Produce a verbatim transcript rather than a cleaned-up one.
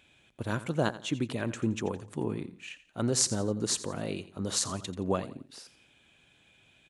But after that she began to enjoy the voyage, and the smell of the spray, and the sight of the waves.